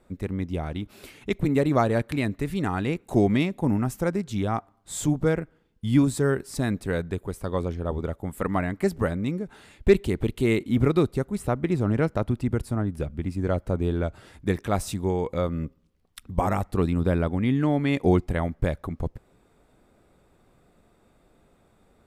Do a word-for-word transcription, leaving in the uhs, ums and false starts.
intermediari e quindi arrivare al cliente finale come? Con una strategia super user-centered, e questa cosa ce la potrà confermare anche Sbranding. Perché? Perché i prodotti acquistabili sono in realtà tutti personalizzabili. Si tratta del, del classico um, barattolo di Nutella con il nome, oltre a un pack un po' più